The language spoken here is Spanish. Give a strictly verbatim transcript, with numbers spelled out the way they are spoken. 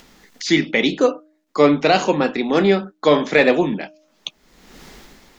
Chilperico contrajo matrimonio con Fredegunda.